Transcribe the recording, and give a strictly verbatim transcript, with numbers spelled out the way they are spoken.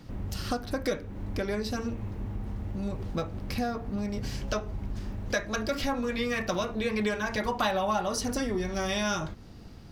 ถ้าถ้าเกิดแกเลี้ยงฉันแบบแค่มื้อนี้แต่แต่มันก็แค่มื้อนี้ไงแต่ว่าเดือนกันเดือนหน้าแกก็ไปแล้วอะแล้วฉันจะอยู่ยังไงอะ